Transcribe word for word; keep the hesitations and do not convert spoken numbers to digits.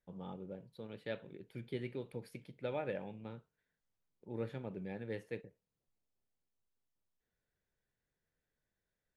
Ama abi ben sonra şey yapamıyorum. Türkiye'deki o toksik kitle var ya, onunla uğraşamadım yani. Destek.